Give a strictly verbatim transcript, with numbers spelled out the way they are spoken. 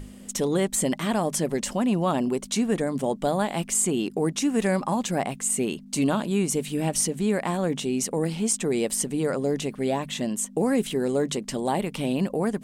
To lips in adults over twenty-one with Juvederm Volbella X C or Juvederm Ultra X C. Do not use if you have severe allergies or a history of severe allergic reactions, or if you're allergic to lidocaine or the